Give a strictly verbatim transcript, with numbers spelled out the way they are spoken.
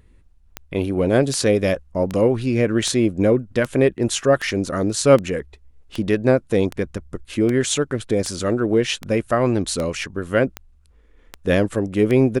And he went on to say that although he had received no definite instructions on the subject, he did not think that the peculiar circumstances under which they found themselves should prevent them from giving the